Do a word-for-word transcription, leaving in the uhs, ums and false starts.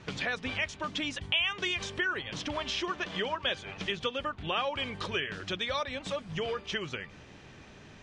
has the expertise and the experience to ensure that your message is delivered loud and clear to the audience of your choosing.